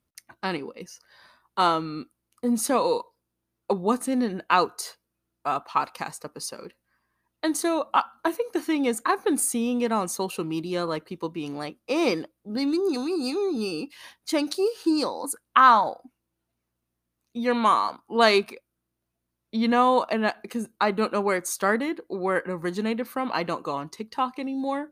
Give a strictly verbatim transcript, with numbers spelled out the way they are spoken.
Anyways, um, and so what's in and out a podcast episode? And so I, I think the thing is, I've been seeing it on social media, like people being like, in, chunky heels, ow, your mom, like, you know, and because I don't know where it started, where it originated from. I don't go on TikTok anymore.